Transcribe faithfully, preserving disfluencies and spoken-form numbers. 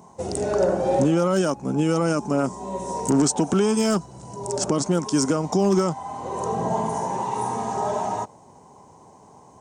Невероятно, невероятное выступление. Спортсменки из Гонконга.